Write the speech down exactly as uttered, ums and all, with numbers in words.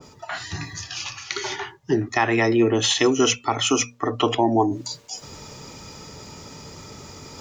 Encara hi ha llibres seus esparsos per tot el món.